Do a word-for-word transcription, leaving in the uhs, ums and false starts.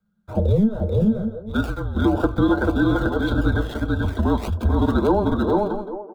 هجوم هجوم لازم لو خدت بالك هتلاقي كمان كده جبت كده جبت بقى ست درجه داون درجه داون